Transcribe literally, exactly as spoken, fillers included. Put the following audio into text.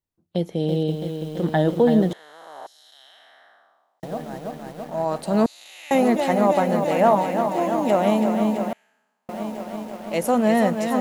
대해 좀 알고 있는 어, 저는 여행을 다녀와 봤는데요. 여행에서는 참